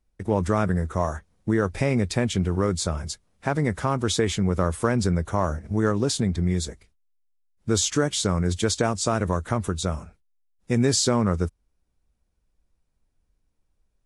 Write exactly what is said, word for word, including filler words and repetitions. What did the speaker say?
While driving a car, we are paying attention to road signs, having a conversation with our friends in the car, and we are listening to music. The stretch zone is just outside of our comfort zone. In this zone are the